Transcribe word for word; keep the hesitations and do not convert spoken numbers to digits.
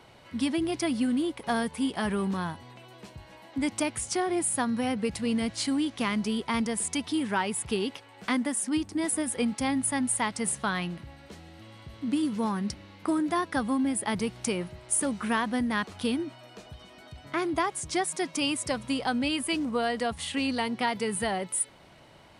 giving it a unique earthy aroma. The texture is somewhere between a chewy candy and a sticky rice cake, and the sweetness is intense and satisfying. Be warned, Konda Kavum is addictive, so grab a napkin. And that's just a taste of the amazing world of Sri Lanka desserts.